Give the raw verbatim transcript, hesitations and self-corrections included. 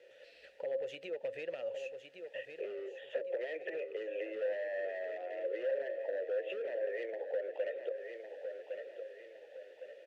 Como positivo confirmados. Como positivo confirmados. Exactamente, el día viernes, como te decía, nos vimos con, con esto.